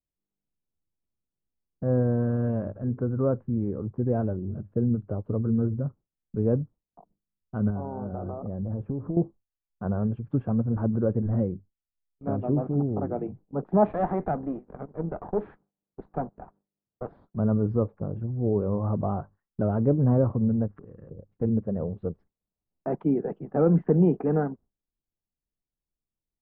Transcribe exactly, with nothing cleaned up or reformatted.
آه، انت دلوقتي قلت لي على الفيلم بتاع تراب الماس ده. بجد اه لا انا لا يعني هشوفه. انا ما شفتوش عامه لحد دلوقتي النهائي. لا لا لازم هشوفه. تتفرج عليه، ما تسمعش اي حاجه قبليه، ابدا خش استمتع بس. ما انا بالظبط هشوفه وهبقى لو عجبني هاخد منك آه، فيلم تاني او مسلسل. اكيد اكيد هبقى مستنيك لان انا